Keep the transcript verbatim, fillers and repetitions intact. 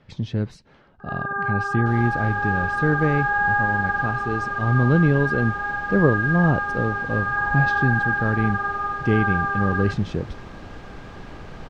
relationships uh, kind of series. I did a survey for one of my classes on millennials, and there were lots of, of questions regarding dating and relationships.